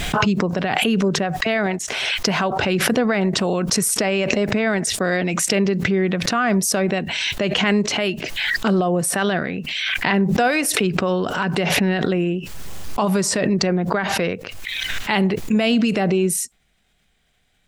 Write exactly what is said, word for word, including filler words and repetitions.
people that are able to have parents to help pay for the rent or to stay at their parents for an extended period of time so that they can take a lower salary. And those people are definitely of a certain demographic. And maybe that is